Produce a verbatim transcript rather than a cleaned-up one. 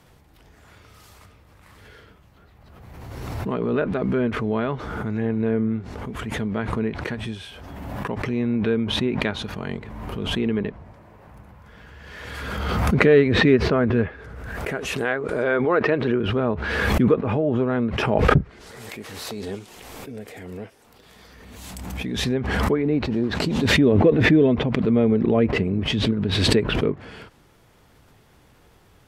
Right, we'll let that burn for a while, and then um, hopefully come back when it catches properly and um, see it gasifying. So I'll see you in a minute. Okay, you can see it's starting to catch now. Um, what I tend to do as well, you've got the holes around the top, if you can see them in the camera. If you can see them, what you need to do is keep the fuel. I've got the fuel on top at the moment lighting, which is a little bit of sticks, but